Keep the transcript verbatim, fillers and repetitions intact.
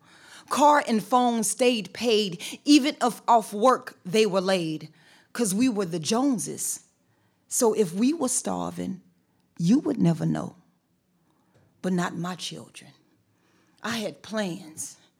Car and phone stayed paid, even if off work they were laid, because we were the Joneses. So if we were starving, you would never know. But not my children. I had plans.